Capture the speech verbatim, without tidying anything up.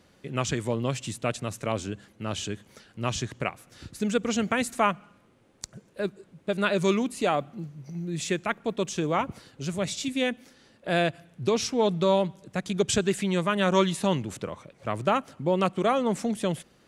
naszej wolności, stać na straży naszych, naszych praw. Z tym, że proszę Państwa, e, pewna ewolucja się tak potoczyła, że właściwie e, doszło do takiego przedefiniowania roli sądów trochę, prawda? Bo naturalną funkcją